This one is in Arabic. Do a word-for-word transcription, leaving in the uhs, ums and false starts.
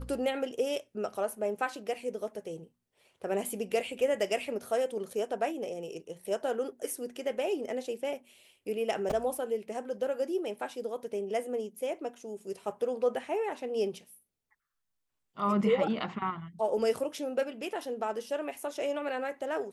دكتور نعمل ايه؟ ما خلاص ما ينفعش الجرح يتغطى تاني. طب انا هسيب الجرح كده؟ ده جرح متخيط والخياطه باينه، يعني الخياطه لون اسود كده باين انا شايفاه. يقول لي لا، ما دام وصل للالتهاب للدرجه دي ما ينفعش يتغطى تاني، لازم يتساب مكشوف ويتحط له مضاد حيوي عشان ينشف. اه، دي هو حقيقة فعلا. اه، وما يخرجش من باب البيت عشان بعد الشر ما يحصلش اي نوع من انواع التلوث.